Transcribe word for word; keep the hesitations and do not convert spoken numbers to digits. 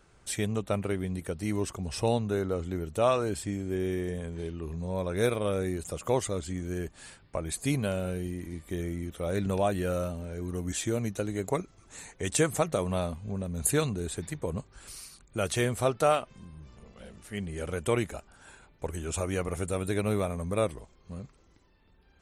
siendo tan reivindicativos como son de las libertades y de, de los no a la guerra y estas cosas y de Palestina y, y que Israel no vaya a Eurovisión y tal y que cual, eché en falta una, una mención de ese tipo, ¿no? La eché en falta, en fin, y es retórica, porque yo sabía perfectamente que no iban a nombrarlo, ¿no?